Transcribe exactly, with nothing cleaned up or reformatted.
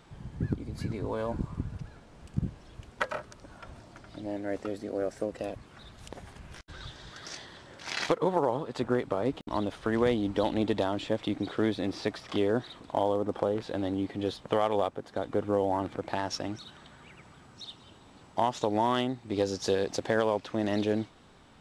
You can see the oil. And then right there's the oil fill cap. But overall, it's a great bike. On the freeway, you don't need to downshift. You can cruise in sixth gear all over the place, and then you can just throttle up. It's got good roll-on for passing. Off the line, because it's a it's a parallel twin engine,